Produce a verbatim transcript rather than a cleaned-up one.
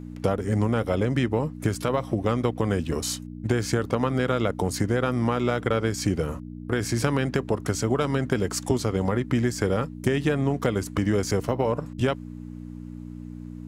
en una gala en vivo que estaba jugando con ellos. De cierta manera la consideran malagradecida, precisamente porque seguramente la excusa de Mary Pili será que ella nunca les pidió ese favor y a